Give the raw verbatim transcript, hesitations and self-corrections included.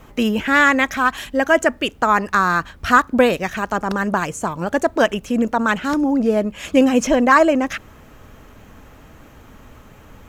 ตีห้านะคะแล้วก็จะปิดตอนอ่าพักเบรกอะค่ะตอนประมาณบ่ายสองแล้วก็จะเปิดอีกทีนึงประมาณห้าโมงเย็นยังไงเชิญได้เลยนะคะ